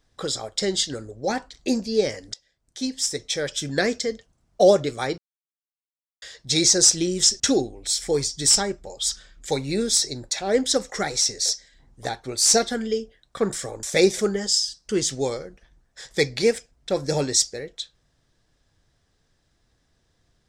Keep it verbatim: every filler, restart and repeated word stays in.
because our attention on what, in the end, keeps the church united or divided. Jesus leaves tools for his disciples for use in times of crisis that will certainly confront faithfulness to his word, the gift of the Holy Spirit,